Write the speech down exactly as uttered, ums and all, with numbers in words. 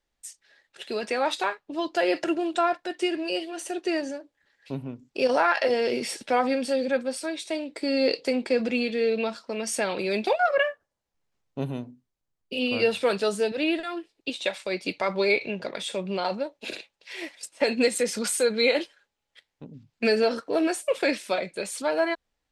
Porque eu até lá está, voltei a perguntar para ter mesmo a certeza. Uhum. E lá, eh, isso- para ouvirmos as gravações, tem que, tem que abrir eh, uma reclamação. E eu então Uhum. E Claro. eles, pronto, eles abriram, isto já foi tipo à bué, nunca mais soube nada, portanto nem sei se vou saber, Uhum. mas a reclamação foi feita. Se vai dar em